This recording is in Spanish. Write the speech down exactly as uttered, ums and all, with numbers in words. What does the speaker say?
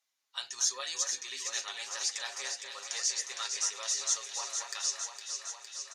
Ante usuarios que utilicen herramientas crackers de cualquier sistema que se base en software en casa.